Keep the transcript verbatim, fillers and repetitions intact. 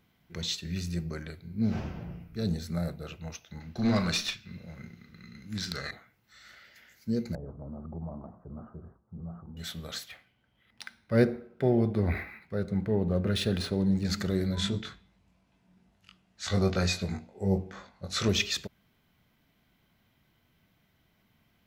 почти везде были. Ну, я не знаю даже, может, гуманность, ну, не знаю. Нет, наверное, у нас гуманности в, нашей, в нашем государстве. По, этому поводу, по этому поводу обращались в Валамединский районный суд с ходатайством об отсрочке исполнения.